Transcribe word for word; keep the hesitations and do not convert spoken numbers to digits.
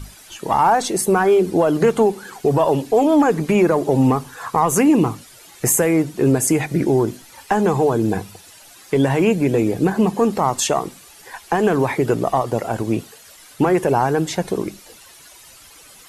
وعاش إسماعيل والدته وبقوا أمة كبيرة وأمة عظيمة. السيد المسيح بيقول أنا هو الماء اللي هيجي ليا مهما كنت عطشان، أنا الوحيد اللي أقدر أرويك، مية العالم مش هترويك.